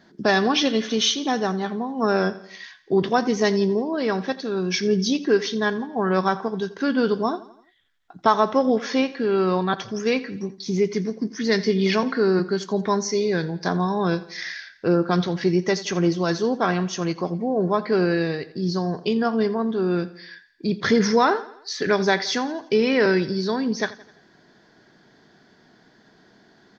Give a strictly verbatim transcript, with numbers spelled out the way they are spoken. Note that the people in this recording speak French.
Ben, moi, j'ai réfléchi là dernièrement euh, aux droits des animaux et en fait, euh, je me dis que finalement, on leur accorde peu de droits par rapport au fait qu'on a trouvé que bou- qu'ils étaient beaucoup plus intelligents que, que ce qu'on pensait, euh, notamment euh, euh, quand on fait des tests sur les oiseaux, par exemple sur les corbeaux, on voit que euh, ils ont énormément de, ils prévoient ce- leurs actions et euh, ils ont une certaine